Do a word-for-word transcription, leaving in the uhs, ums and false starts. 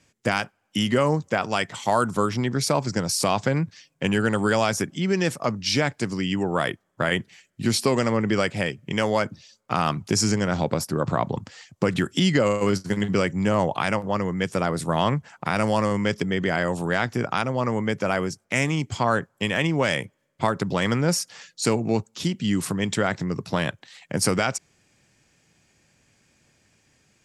that ego, that like hard version of yourself is going to soften, and you're going to realize that even if objectively you were right, right, you're still going to want to be like, hey, you know what? Um, this isn't going to help us through our problem. But your ego is going to be like, no, I don't want to admit that I was wrong. I don't want to admit that maybe I overreacted. I don't want to admit that I was any part in any way part to blame in this. So it will keep you from interacting with the plant. And so that's